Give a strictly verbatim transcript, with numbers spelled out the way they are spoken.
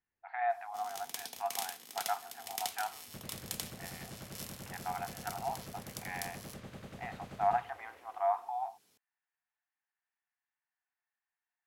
gente, bueno, obviamente tratando de sacarte esa información eh, que lo beneficia a los dos, así que eso, la verdad es que a mi último trabajo